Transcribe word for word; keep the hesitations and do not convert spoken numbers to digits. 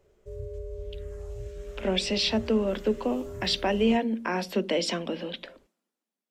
Prozesatu orduko aspaldian ahaztuta izango dut.